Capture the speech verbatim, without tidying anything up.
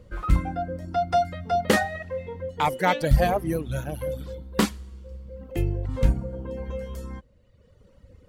I've got to have your love.